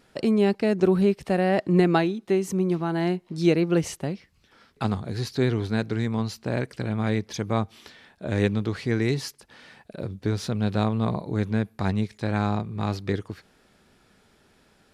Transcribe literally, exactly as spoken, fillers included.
i nějaké druhy, které nemají ty zmiňované díry v listech? Ano, existují různé druhy monster, které mají třeba jednoduchý list. Byl jsem nedávno u jedné paní, která má sbírku